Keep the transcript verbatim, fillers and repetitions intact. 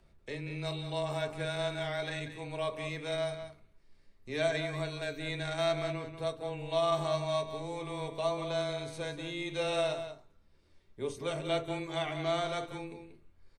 إن الله كان عليكم رقيبا يا أيها الذين آمنوا اتقوا الله وقولوا قولا سديدا يصلح لكم أعمالكم